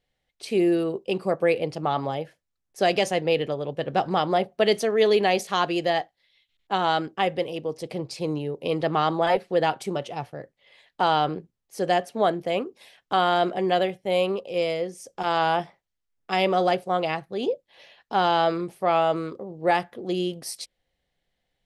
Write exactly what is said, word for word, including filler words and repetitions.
to incorporate into mom life. So I guess I made it a little bit about mom life, but it's a really nice hobby that um, I've been able to continue into mom life without too much effort. Um, so that's one thing. Um, another thing is uh, I am a lifelong athlete, um, from rec leagues to